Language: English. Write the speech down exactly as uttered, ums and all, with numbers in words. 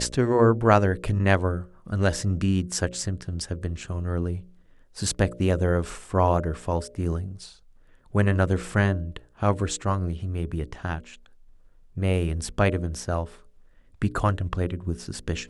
Sister or brother can never, unless indeed such symptoms have been shown early, suspect the other of fraud or false dealings, when another friend, however strongly he may be attached, may, in spite of himself, be contemplated with suspicion.